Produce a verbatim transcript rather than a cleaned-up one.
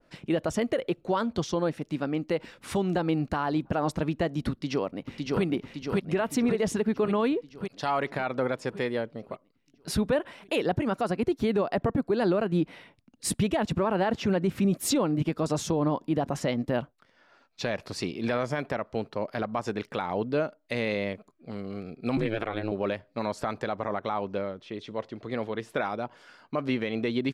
i data center e quanto sono effettivamente fondamentali per la nostra vita di tutti i giorni. Tutti i giorni quindi, tutti i giorni, quindi grazie mille di essere qui con noi. Ciao Riccardo, grazie a te di avermi qua. Super. E la prima cosa che ti chiedo è proprio quella allora di spiegarci, provare a darci una definizione di che cosa sono i data center. Certo, sì, il data center appunto è la base del cloud e mh, non vive tra le nuvole, nonostante la parola cloud ci, ci porti un pochino fuori strada, ma vive in degli edifici